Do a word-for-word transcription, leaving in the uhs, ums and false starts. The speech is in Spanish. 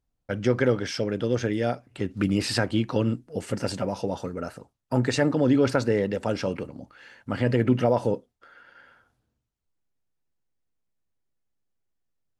Yo creo que sobre todo sería que vinieses aquí con ofertas de trabajo bajo el brazo. Aunque sean, como digo, estas de, de falso autónomo. Imagínate que tu trabajo.